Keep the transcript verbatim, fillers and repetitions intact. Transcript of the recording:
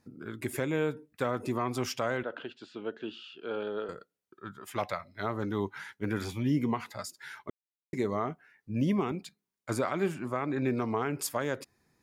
Gefälle, da die waren so steil, da kriegtest du wirklich äh, Flattern, ja, wenn du wenn du das noch nie gemacht hast. Und das Wichtige war, niemand, also alle waren in den normalen Zweier